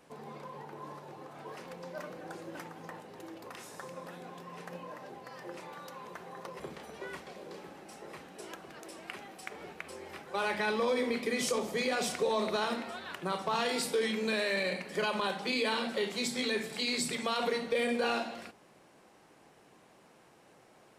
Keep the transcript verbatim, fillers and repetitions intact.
Παρακαλώ η μικρή Σοφία Σκόρδα να πάει στην ε, γραμματεία, εκεί στη Λευκή, στη μαύρη τέντα.